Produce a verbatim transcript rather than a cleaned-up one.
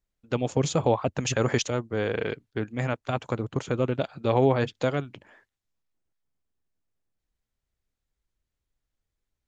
قدامه فرصة، هو حتى مش هيروح يشتغل ب- بالمهنة بتاعته كدكتور صيدلي، لا ده هو هيشتغل.